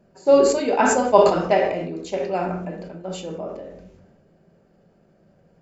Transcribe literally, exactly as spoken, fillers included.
So so you ask her for contact and you check lah. I I'm not sure about that.